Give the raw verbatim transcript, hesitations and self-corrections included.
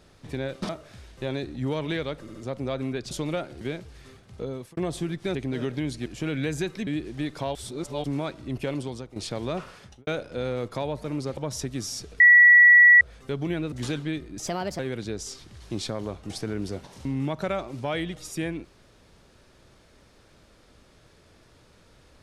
Yani yuvarlayarak zaten daha demin de sonra ve fırına sürdükten şekilde gördüğünüz gibi şöyle lezzetli bir, bir kahvaltı sunma imkanımız olacak inşallah. Ve e, kahvaltılarımız sabah sekiz. Ve bunun yanında güzel bir sayı vereceğiz inşallah müşterilerimize. Makara bayilik isteyen